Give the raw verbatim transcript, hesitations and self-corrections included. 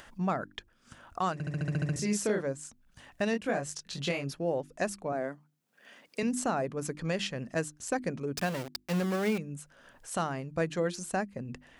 marked on service and addressed to James Wolfe, Esquire. Inside was a commission as second lieutenant in the Marines, signed by George the Second